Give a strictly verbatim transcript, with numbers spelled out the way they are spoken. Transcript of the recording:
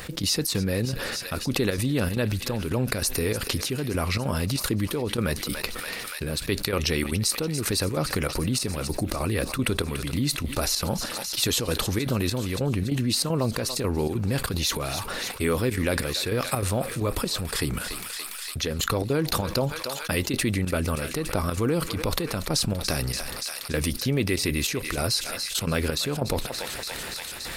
qui, cette semaine, a coûté la vie à un habitant de Lancaster qui tirait de l'argent à un distributeur automatique. L'inspecteur Jay Winston nous fait savoir que la police aimerait beaucoup parler à tout automobiliste ou passant qui se serait trouvé dans les environs du mille huit cents Lancaster Road mercredi soir et aurait vu l'agresseur avant ou après son crime. James Cordell, trente ans, a été tué d'une balle dans la tête par un voleur qui portait un passe-montagne. La victime est décédée sur place, son agresseur emportant...